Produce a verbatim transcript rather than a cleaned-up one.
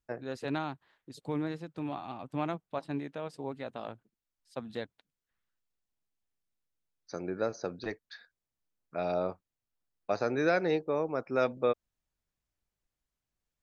है। जैसे ना स्कूल में जैसे तुम तुम्हारा पसंदीदा वो क्या था, सब्जेक्ट? पसंदीदा सब्जेक्ट, पसंदीदा नहीं कहो मतलब,